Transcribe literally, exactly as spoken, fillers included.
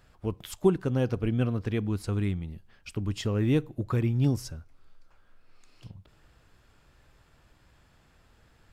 Вот сколько на это примерно требуется времени, чтобы человек укоренился?